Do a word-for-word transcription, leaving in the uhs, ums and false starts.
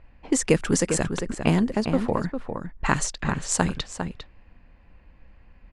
His gift was accepted, and, as before, passed out of sight.